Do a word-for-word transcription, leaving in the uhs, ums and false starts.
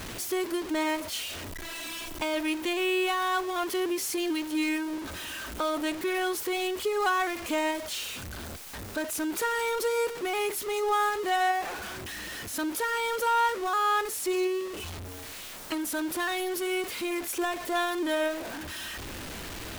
It's a good match. Every day I want to be seen with you. All the girls think you are a catch, but sometimes it makes me wonder. Sometimes I wanna see, and sometimes it hits like thunder.